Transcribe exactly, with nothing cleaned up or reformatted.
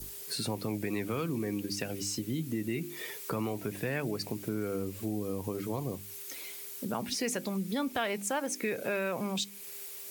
que ce soit en tant que bénévole ou même de service civique, d'aider? Comment on peut faire? Où est-ce qu'on peut euh, vous euh, rejoindre? Et ben en plus, ça tombe bien de parler de ça parce que euh, on,